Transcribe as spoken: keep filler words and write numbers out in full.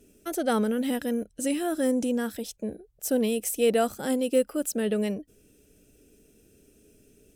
Werte Damen und Herren, Sie hören die Nachrichten. Zunächst jedoch einige Kurzmeldungen.